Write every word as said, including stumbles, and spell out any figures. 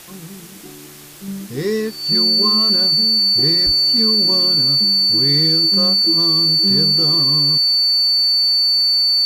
If you wanna, if you wanna, we'll talk until dawn.